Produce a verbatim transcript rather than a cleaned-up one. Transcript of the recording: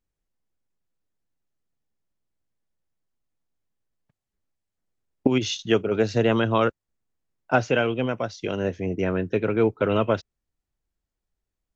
Uy, yo creo que sería mejor hacer algo que me apasione, definitivamente. Creo que buscar una pasión